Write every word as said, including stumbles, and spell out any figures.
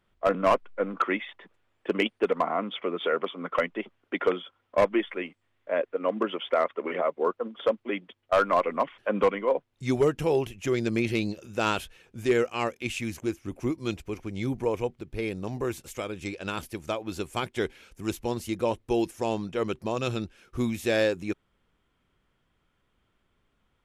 are not increased to meet the demands for the service in the county, because obviously uh, the numbers of staff that we have working simply are not enough in Donegal. You were told during the meeting that there are issues with recruitment, but when you brought up the pay and numbers strategy and asked if that was a factor, the response you got both from Dermot Monaghan, who's uh, the